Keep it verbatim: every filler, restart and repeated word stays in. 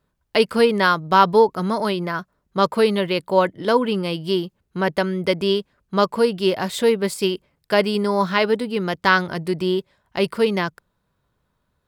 ꯑꯩꯈꯣꯏꯅ ꯚꯥꯕꯣꯛ ꯑꯃ ꯑꯣꯏꯅ ꯃꯈꯣꯏꯅ ꯔꯦꯀꯣꯔꯗ ꯂꯧꯔꯤꯉꯩꯒꯤ ꯃꯇꯝꯗꯗꯤ ꯃꯈꯣꯏꯒꯤ ꯑꯁꯣꯏꯕꯁꯤ ꯀꯔꯤꯅꯣ ꯍꯥꯏꯕꯗꯨꯒꯤ ꯃꯇꯥꯡ ꯑꯗꯨꯗꯤ ꯑꯩꯈꯣꯏꯅ